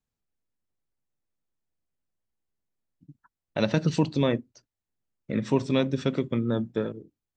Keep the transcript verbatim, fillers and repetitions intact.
انا فاكر فورتنايت. يعني فورتنايت دي فاكر كنا ب...